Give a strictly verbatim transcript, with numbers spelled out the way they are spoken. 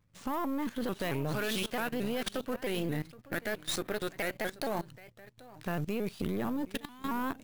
Πάω μέχρι το τέλος. Χρονικά δηλαδή αυτό πότε είναι? Μετά στο πρώτο τέταρτο? Τα δύο χιλιόμετρα